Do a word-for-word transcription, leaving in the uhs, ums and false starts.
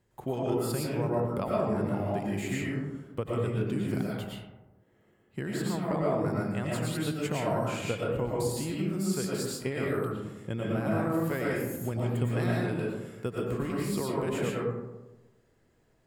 quoted Saint Robert Bellarmine on the issue, but he didn't do that. Here's how Bellarmine answers the charge that Pope Stephen the Sixth erred in a matter of faith when he commanded that the priests or bishop